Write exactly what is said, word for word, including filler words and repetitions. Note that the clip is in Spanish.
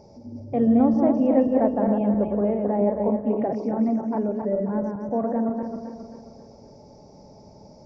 El no seguir el tratamiento puede traer complicaciones a los demás órganos.